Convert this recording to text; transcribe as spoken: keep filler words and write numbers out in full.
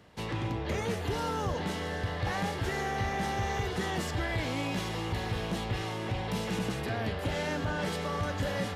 Equal and indiscreet. Don't care much for